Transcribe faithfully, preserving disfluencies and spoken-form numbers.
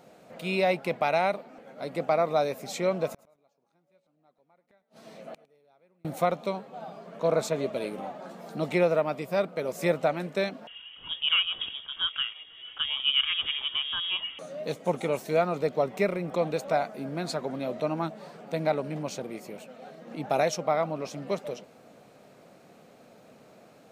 Aquí hay que parar, hay que parar la decisión de cerrar las urgencias en una comarca que de haber un infarto corre serio peligro. No quiero dramatizar, pero ciertamente es porque los ciudadanos de cualquier rincón de esta inmensa comunidad autónoma tengan los mismos servicios. Y para eso pagamos los impuestos.